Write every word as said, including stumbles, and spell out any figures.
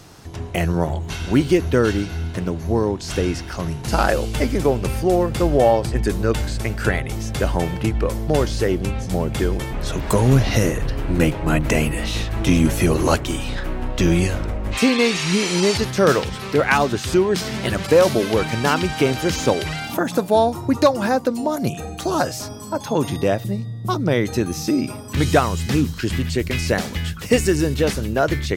and wrong. We get dirty and the world stays clean. Tile, it can go on the floor, the walls, into nooks and crannies. The Home Depot. More savings, more doing. So go ahead, make my Danish. Do you feel lucky? Do you? Teenage Mutant Ninja Turtles. They're out of the sewers and available where Konami games are sold. First of all, we don't have the money. Plus, I told you, Daphne, I'm married to the sea. McDonald's new crispy chicken sandwich. This isn't just another chicken